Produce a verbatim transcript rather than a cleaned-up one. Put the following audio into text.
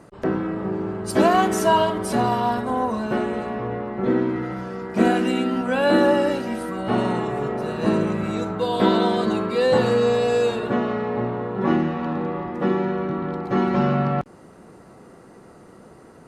Spend some time away, getting ready for the day you're born again.